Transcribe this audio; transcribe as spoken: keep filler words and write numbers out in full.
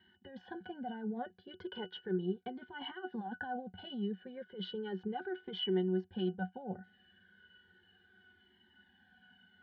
There's something that I want you to catch for me, and if I have luck, I will pay you for your fishing as never fisherman was paid before."